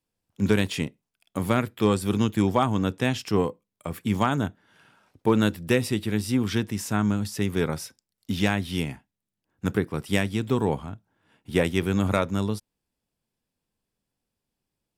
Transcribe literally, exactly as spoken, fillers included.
До речі, варто звернути увагу на те, що в Івана понад десять разів вжитий саме ось цей вираз «Я є». Наприклад, «Я є дорога», «Я є виноградна лоза».